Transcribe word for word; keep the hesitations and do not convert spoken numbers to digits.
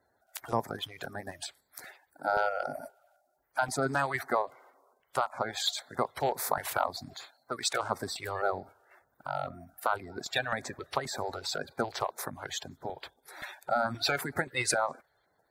love those new domain names. Uh, and so now we've got that host, we've got port five thousand, but we still have this U R L um, value that's generated with placeholders, so it's built up from host and port. Um, so if we print these out,